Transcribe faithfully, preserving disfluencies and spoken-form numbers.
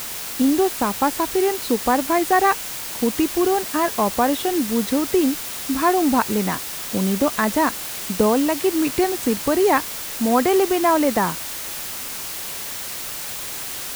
ᱤᱧ ᱫᱚ ᱥᱟᱯᱷᱟᱥᱟᱯᱷᱤ ᱨᱮᱱ ᱥᱩᱯᱟᱨᱵᱷᱟᱭᱡᱟᱨᱟᱜ ᱠᱷᱩᱛᱤᱯᱩᱨᱩᱱ ᱟᱨ ᱚᱯᱟᱨᱮᱥᱚᱱ ᱵᱩᱡᱷᱟᱹᱣ ᱛᱮᱧ ᱵᱷᱟᱹᱲᱩᱢᱵᱷᱟᱜ ᱞᱮᱱᱟ ᱾ ᱩᱱᱤ ᱫᱚ ᱟᱡᱟᱜ ᱫᱚᱞ ᱞᱟᱹᱜᱤᱫ ᱢᱤᱫᱴᱟᱝ ᱥᱤᱨᱯᱟᱹ ᱨᱮᱭᱟᱜ ᱢᱚᱰᱮᱞᱮ ᱵᱮᱱᱟᱣ ᱞᱮᱫᱟ ᱾